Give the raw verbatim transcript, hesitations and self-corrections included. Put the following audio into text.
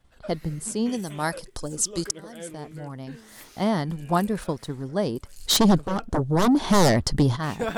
had been seen in the marketplace betimes that morning, and, wonderful to relate, she had bought the one hare to be had.